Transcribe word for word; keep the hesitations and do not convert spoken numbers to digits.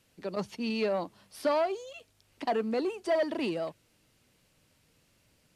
Conocido. Soy Carmelita del Río.